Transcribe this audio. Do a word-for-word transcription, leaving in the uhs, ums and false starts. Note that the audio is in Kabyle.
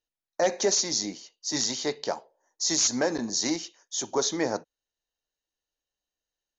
Akka si zik, si zik akka, si zzman n zik, seg wasmi heddren.